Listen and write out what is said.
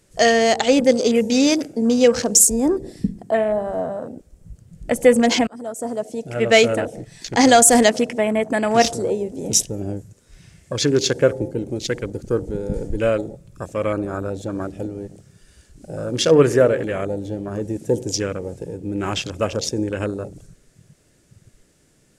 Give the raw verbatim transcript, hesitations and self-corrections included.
آه، عيد الأيوبيل المية وخمسين. آه، أستاذ ملحم، أهلا وسهلا فيك أهلا ببيتك. فيك. أهلا وسهلا فيك بيناتنا، نورت الأيوبيل. تسلم يا حبيبي. أول شيء بدي أتشكركم كلكم، أتشكر الدكتور بلال عفراني على الجامعة الحلوة. آه، مش أول زيارة إلي على الجامعة، هذه ثالث زيارة بعتقد من عشرة إحدى عشرة سنة لهلا.